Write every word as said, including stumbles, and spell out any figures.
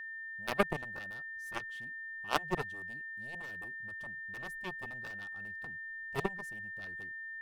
நவ தெலுங்கானா, சாக்ஷி, ஆந்திர ஜோதி, ஈனாடு மற்றும் நமஸ்தே தெலுங்கானா அனைத்தும் தெலுங்கு செய்தித்தாள்கள்.